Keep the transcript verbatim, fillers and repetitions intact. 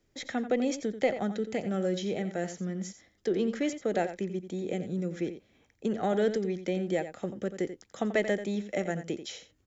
companies to tap onto technology advancements to increase productivity and innovate in order to retain their competi- competitive advantage.